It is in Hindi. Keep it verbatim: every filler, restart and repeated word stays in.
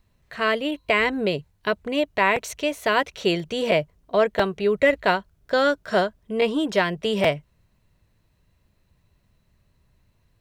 खाली टैम में, अपने पैट्स के साथ खेलती है, और कम्प्यूटर का, क ख नहीं जानती है।